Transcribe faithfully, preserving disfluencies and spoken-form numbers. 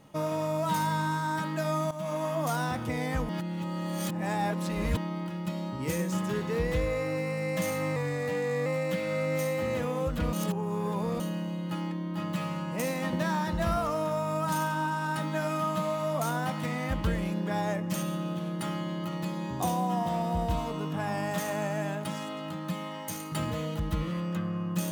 Oh, I know I can't have you yesterday. Oh no, and I know, I know I can't bring back all